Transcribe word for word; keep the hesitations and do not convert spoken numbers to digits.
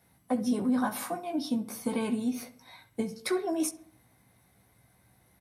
ad d-yawi ɣef unamek n tefrarit d tulmis